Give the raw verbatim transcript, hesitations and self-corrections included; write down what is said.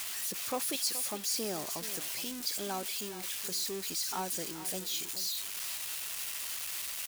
The profits from sale of the pins allowed him to pursue his other inventions.